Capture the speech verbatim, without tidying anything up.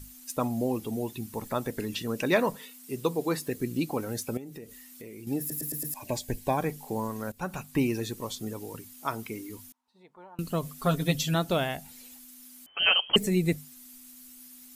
sta molto molto importante per il cinema italiano, e dopo queste pellicole onestamente eh, inizio ad aspettare con tanta attesa i suoi prossimi lavori, anche io. Sì, poi un'altra cosa che ti ho accennato è di